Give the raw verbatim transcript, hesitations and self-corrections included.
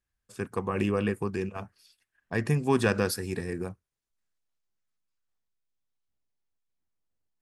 फिर कबाड़ी वाले को देना, आई थिंक वो ज्यादा सही रहेगा।